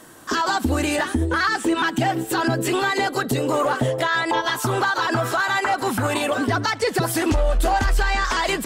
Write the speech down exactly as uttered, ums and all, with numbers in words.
Avavhurira asi makepsi anodzinga nekudhingurwa kana vasungwa vanofara nekuvhurirwa. Ndakati dzasi moto rashaya ari